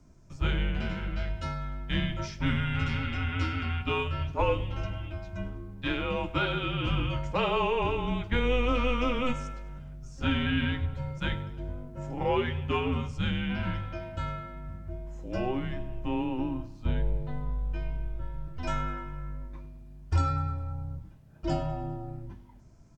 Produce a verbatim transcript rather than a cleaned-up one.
In schnöden Hand der Welt vergisst. Singt, singt, Freunde, singt, Freunde, singt.